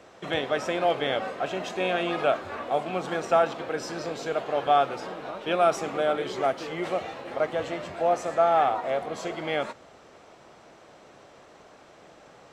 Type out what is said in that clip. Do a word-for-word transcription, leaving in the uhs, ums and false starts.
Vem, vai ser em novembro. A gente tem ainda algumas mensagens que precisam ser aprovadas pela Assembleia Legislativa para que a gente possa dar é, prosseguimento.